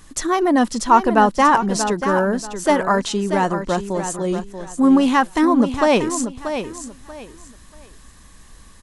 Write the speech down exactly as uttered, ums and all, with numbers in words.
Time enough to talk Time about that, talk Mister Gurr, said Archie said rather Archie breathlessly, rather breathlessly, when we have found the place.